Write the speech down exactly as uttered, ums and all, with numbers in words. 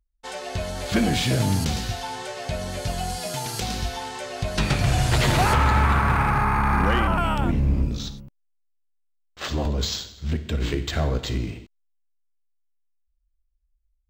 Finish him! Flawless victory fatality.